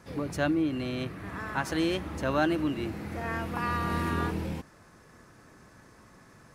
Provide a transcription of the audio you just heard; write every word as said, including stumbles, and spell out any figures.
Mbok Jami ini asli Jawa nih Bundi? Jawa.